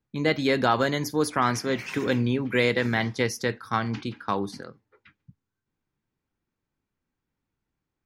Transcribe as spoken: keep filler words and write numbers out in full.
In that year, governance was transferred to a new Greater Manchester County Council.